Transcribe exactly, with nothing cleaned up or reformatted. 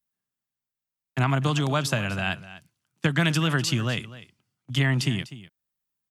and I'm going to build you a website out of that, they're going to deliver it to you late. Guarantee you.